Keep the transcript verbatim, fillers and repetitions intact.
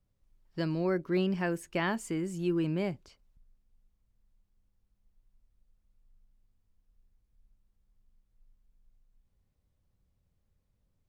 the more greenhouse gases you emit.